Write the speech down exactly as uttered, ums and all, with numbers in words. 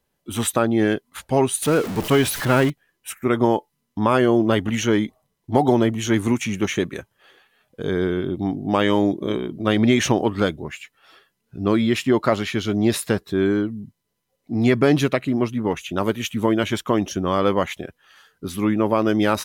zostanie w Polsce, bo to jest kraj, z którego mają najbliżej, mogą najbliżej wrócić do siebie. Mają najmniejszą odległość. No i jeśli okaże się, że niestety nie będzie takiej możliwości, nawet jeśli wojna się skończy, no ale właśnie zrujnowane miasta,